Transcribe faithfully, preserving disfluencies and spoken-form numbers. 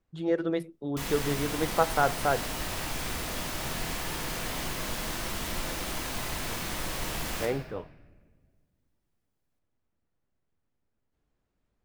dinheiro do mês, o que eu devia do mês passado, sabe? É, então.